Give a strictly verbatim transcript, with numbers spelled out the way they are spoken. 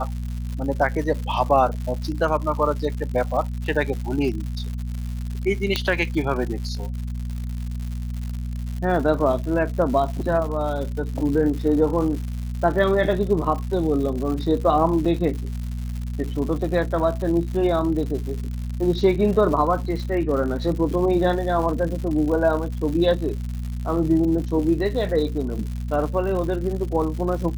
মানে তাকে যে ভাবার চিন্তা ভাবনা করার যে একটা ব্যাপার সেটাকে ভুলিয়ে দিচ্ছে। এই জিনিসটাকে কিভাবে দেখছো? হ্যাঁ দেখো, আসলে একটা বাচ্চা বা একটা স্টুডেন্ট, সে যখন তাকে আমি একটা কিছু ভাবতে বললাম, কারণ সে তো আম দেখেছে, সে ছোট থেকে একটা বাচ্চা নিশ্চয়ই আম দেখেছে, কিন্তু সে কিন্তু আর ভাবার চেষ্টাই করে না। সে প্রথমেই জানে যে আমার কাছে তো গুগলে আমের ছবি আছে, আমি বিভিন্ন ছবি দেখে এটা এঁকে নেবো। তার ফলে ওদের কিন্তু কল্পনা শক্তি